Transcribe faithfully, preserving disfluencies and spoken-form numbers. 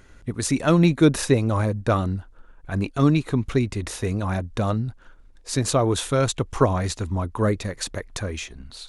It was the only good thing I had done, and the only completed thing I had done since I was first apprised of my great expectations.